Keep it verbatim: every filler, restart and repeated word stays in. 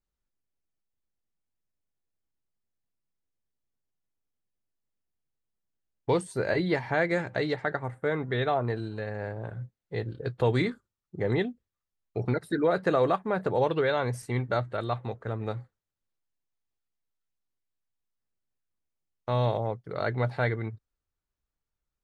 بص، اي حاجه اي حاجه حرفيا بعيده عن ال ال- الطبيخ. جميل. وفي نفس الوقت لو لحمه تبقى برضه بعيده عن السمين بقى بتاع اللحمه والكلام ده. اه اه، بتبقى اجمد حاجه بالنسبه.